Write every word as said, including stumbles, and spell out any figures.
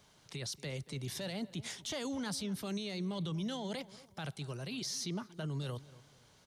aspetti differenti. C'è una sinfonia in modo minore, particolarissima, la numero